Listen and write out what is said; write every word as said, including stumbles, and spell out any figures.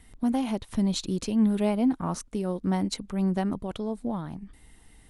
When they had finished eating, Nureddin asked the old man to bring them a bottle of wine.